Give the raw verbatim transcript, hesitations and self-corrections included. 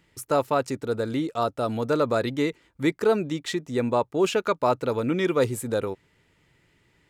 ಮುಸ್ತಫಾ ಚಿತ್ರದಲ್ಲಿ ಆತ ಮೊದಲ ಬಾರಿಗೆ ವಿಕ್ರಮ್ ದೀಕ್ಷಿತ್ ಎಂಬ ಪೋಷಕ ಪಾತ್ರವನ್ನು ನಿರ್ವಹಿಸಿದರು.